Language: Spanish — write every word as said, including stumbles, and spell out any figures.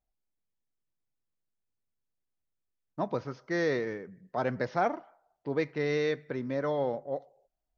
No, pues es que para empezar, tuve que primero o-